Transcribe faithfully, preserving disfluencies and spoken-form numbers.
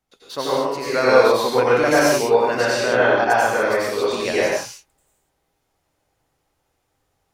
son considerados como el clásico nacional hasta nuestros días.